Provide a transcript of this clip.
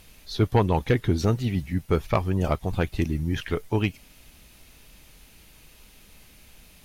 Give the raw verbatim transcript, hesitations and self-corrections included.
Cependant, quelques individus peuvent parvenir à contracter les muscles auriculaires.